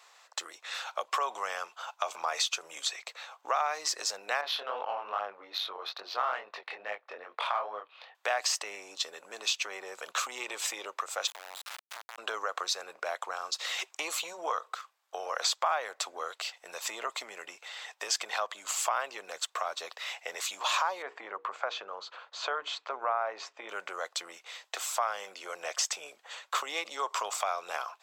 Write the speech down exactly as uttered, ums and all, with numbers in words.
a program of Maestro Music. Rise is a national online resource designed to connect and empower backstage and administrative and creative theater professionals with underrepresented backgrounds. If you work or aspire to work in the theater community, this can help you find your next project. And if you hire theater professionals, search the Rise Theater Directory to find your next team. Create your profile now.